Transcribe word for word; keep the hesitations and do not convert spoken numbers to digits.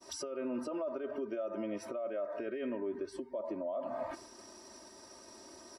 să renunțăm la dreptul de administrare a terenului de sub patinoar,